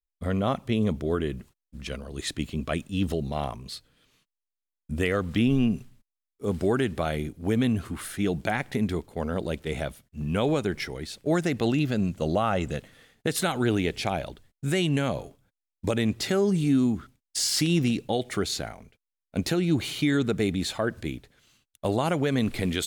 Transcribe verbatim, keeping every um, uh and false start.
are not being aborted, generally speaking, by evil moms. They are being aborted by women who feel backed into a corner like they have no other choice, or they believe in the lie that it's not really a child. They know. But until you see the ultrasound, until you hear the baby's heartbeat, a lot of women can just